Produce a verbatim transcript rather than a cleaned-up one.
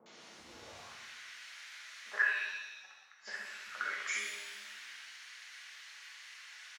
Включи.